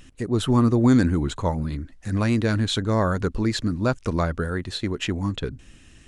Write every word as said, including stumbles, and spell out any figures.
It was one of the women who was calling, and laying down his cigar, the policeman left the library to see what she wanted.